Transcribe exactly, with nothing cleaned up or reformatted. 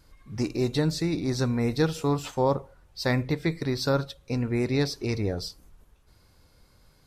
The agency is a major source for scientific research in various areas.